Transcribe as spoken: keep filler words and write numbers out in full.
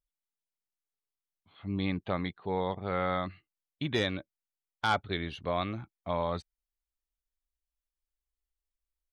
mint amikor uh, idén áprilisban az